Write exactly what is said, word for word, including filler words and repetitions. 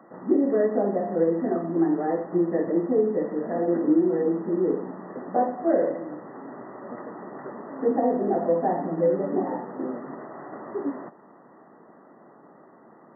Universal Declaration of Human Rights in certain cases, which I will enumerate to you. But first, since I have been a professional, let me ask you,